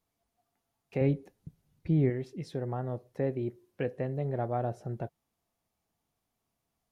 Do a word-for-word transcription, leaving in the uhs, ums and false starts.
Kate Pierce y su hermano Teddy pretenden grabar a Santa Claus.